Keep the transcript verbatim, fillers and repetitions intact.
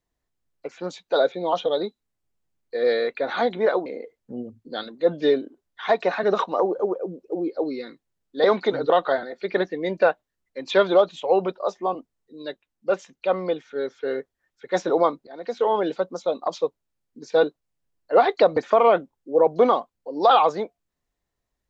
ألفين وستة ل ألفين وعشرة دي، آه، كان حاجه كبيره قوي. مم. يعني بجد حاجه كان حاجه ضخمه قوي قوي قوي قوي قوي يعني، لا يمكن مم. ادراكها. يعني فكره ان انت انت شايف دلوقتي صعوبه اصلا انك بس تكمل في في في كاس الامم. يعني كاس الامم اللي فات مثلا ابسط مثال، الواحد كان بيتفرج وربنا والله العظيم